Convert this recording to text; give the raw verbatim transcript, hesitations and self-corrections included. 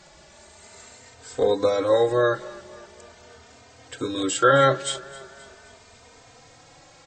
Fold that over, two loose wraps,